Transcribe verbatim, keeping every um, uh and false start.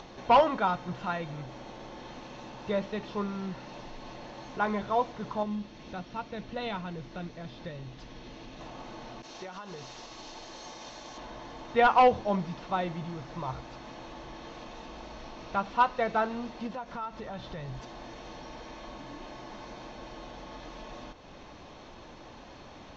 Baumgarten zeigen. Der ist jetzt schon lange rausgekommen. Das hat der Player Hannes dann erstellt. Der Hannes. Der auch Omsi zwei Videos macht. Das hat er dann dieser Karte erstellt.